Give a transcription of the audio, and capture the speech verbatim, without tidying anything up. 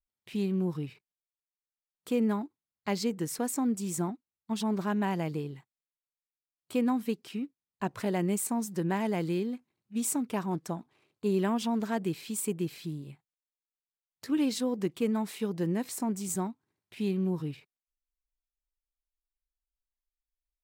Puis il mourut. Kénan, âgé de soixante-dix ans, engendra Mahalaleel. Kénan vécut, après la naissance de Mahalaleel, huit cent quarante ans, et il engendra des fils et des filles. Tous les jours de Kénan furent de neuf cent dix ans, puis il mourut.